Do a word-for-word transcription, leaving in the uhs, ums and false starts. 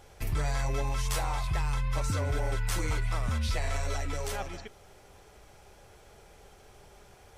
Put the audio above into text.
Grind won't stop, hustle won't quit, shine like no other.